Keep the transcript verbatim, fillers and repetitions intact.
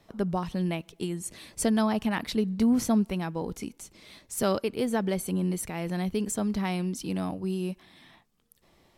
the bottleneck is. So now I can actually do something about it. So it is a blessing in disguise. And I think sometimes, you know, we